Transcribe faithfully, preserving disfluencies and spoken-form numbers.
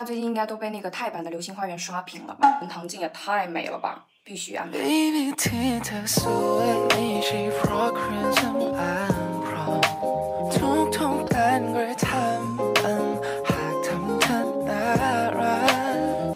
最近应该都被那个泰版的《流星花园》刷屏了吧？唐静也太美了吧，必须安排。